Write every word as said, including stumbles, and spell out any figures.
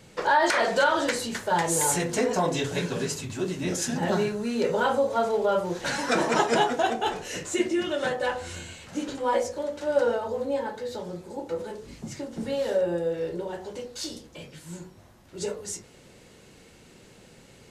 Ah, j'adore, je suis fan. C'était en direct dans les studios d'Idées. Ah mais oui, bravo, bravo, bravo. C'est dur le matin. Dites-moi, est-ce qu'on peut euh, revenir un peu sur votre groupe? Est-ce que vous pouvez euh, nous raconter qui êtes-vous?